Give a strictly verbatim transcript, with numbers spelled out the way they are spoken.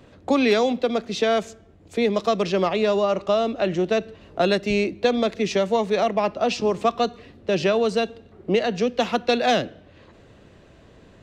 كل يوم تم اكتشاف فيه مقابر جماعية، وأرقام الجثث التي تم اكتشافها في أربعة أشهر فقط تجاوزت مئة جثة حتى الآن.